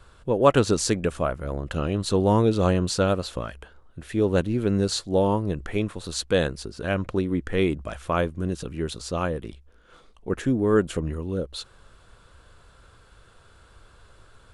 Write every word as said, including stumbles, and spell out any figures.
Well, what does it signify, Valentine, so long as I am satisfied, and feel that even this long and painful suspense is amply repaid by five minutes of your society, or two words from your lips?